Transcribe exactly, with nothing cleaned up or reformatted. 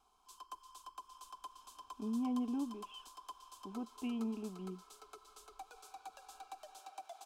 Меня не любишь? Вот ты и не люби.